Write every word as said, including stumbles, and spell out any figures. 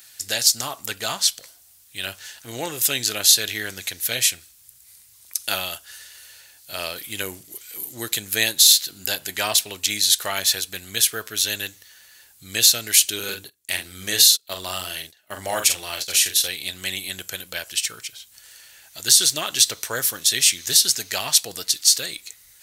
That's not the gospel. You know, I mean, one of the things that I said here in the confession, uh, uh, you know, we're convinced that the gospel of Jesus Christ has been misrepresented, misunderstood, and misaligned, or marginalized, I should say, in many independent Baptist churches. Uh, this is not just a preference issue. This is the gospel that's at stake.